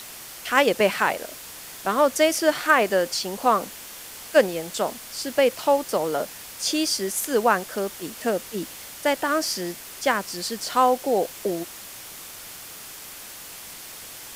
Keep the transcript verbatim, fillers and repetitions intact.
他也被害了。然后这次害的情况更严重，是被偷走了七十四万颗比特币，在当时价值是超过五